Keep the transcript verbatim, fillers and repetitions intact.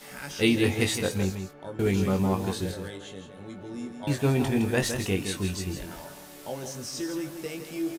Ada hissed at me, doing by Marcus's. He's going to investigate Sweetie now. I want to sincerely thank you